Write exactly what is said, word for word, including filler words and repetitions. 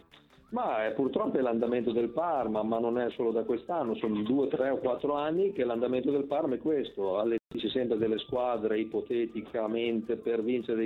Ma è, purtroppo è l'andamento del Parma, ma non è solo da quest'anno, sono due, tre o quattro anni che l'andamento del Parma è questo, allestisce sempre delle squadre ipoteticamente per vincere